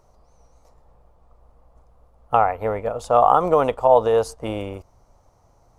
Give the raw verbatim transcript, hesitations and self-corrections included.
All right, here we go. So I'm going to call this the